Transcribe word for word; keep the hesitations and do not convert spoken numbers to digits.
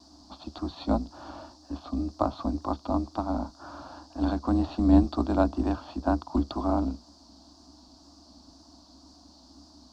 institución es un paso importante para el reconocimiento de la diversidad cultural.